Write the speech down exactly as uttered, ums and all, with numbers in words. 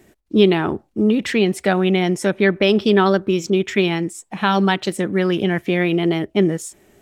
you know, nutrients going in. So if you're banking all of these nutrients, how much is it really interfering in it, in this